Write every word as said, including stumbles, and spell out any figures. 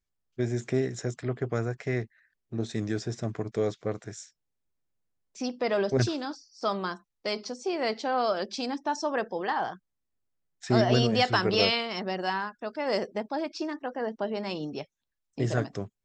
Pues es que, ¿sabes qué? Lo que pasa que los indios están por todas partes. Sí, pero los Bueno, chinos son más. De hecho, sí, de hecho, China está sobrepoblada. sí, O- bueno, India eso es verdad. también, es verdad. Creo que de- después de China, creo que después viene India, sinceramente. Exacto.